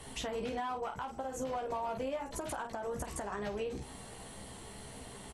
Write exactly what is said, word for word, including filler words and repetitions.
مشاهدينا، وأبرز المواضيع تتأطر تحت العناوين: